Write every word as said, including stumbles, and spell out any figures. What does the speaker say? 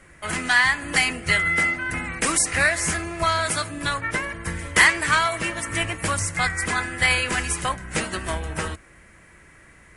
A man named Dylan, whose cursing was of note, and how he was digging for spuds one day when he spoke to the mogul.